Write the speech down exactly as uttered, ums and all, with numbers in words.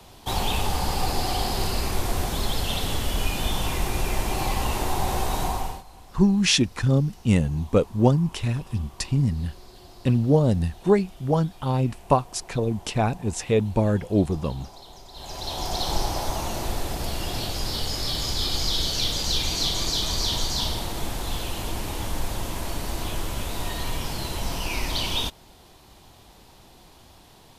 Who should come in but one cat and tin, and one great one-eyed fox-colored cat as head barred over them.